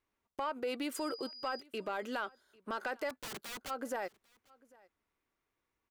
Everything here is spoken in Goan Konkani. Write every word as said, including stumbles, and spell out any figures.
बेबी फूड उत्पाद इबाडलां, म्हाका तें परतुवपाक जाय.